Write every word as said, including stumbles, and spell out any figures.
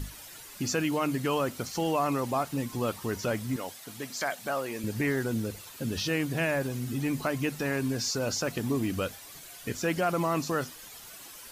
He said he wanted to go like the full-on Robotnik look, where it's like, you know, the big fat belly and the beard and the and the shaved head, and he didn't quite get there in this uh, second movie. But if they got him on for a